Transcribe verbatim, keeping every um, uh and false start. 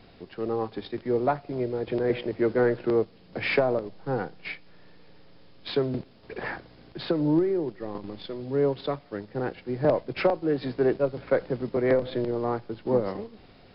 to an artist, if you're lacking imagination, if you're going through a, a shallow patch, some some real drama, some real suffering can actually help. The trouble is, is that it does affect everybody else in your life as well. Absolutely.